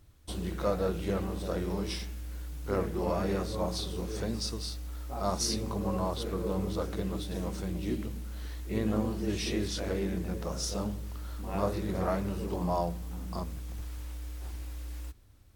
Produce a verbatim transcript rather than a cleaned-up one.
de cada dia nos dai hoje, perdoai as nossas ofensas, assim como nós perdoamos a quem nos tem ofendido, e não nos deixeis cair em tentação, mas livrai-nos do mal. Amém.